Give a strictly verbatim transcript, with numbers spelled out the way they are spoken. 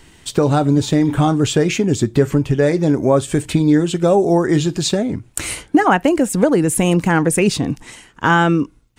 Still having the same conversation? Is it different today than it was fifteen years ago, or is it the same? No, I think it's really the same conversation. Um,